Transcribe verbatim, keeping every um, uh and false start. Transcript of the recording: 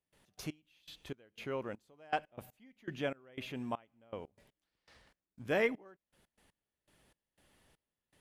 to teach to their children so that a future generation might know. They were